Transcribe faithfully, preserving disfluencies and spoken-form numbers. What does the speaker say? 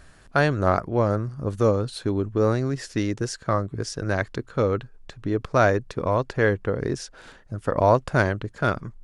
I am not one of those who would willingly see this Congress enact a code to be applied to all territories and for all time to come.